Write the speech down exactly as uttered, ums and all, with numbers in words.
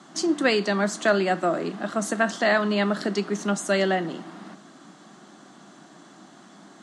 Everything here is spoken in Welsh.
Ti'n dweud am Awstralia ddoe, achos efallai awn ni am ychydig wythnosau eleni?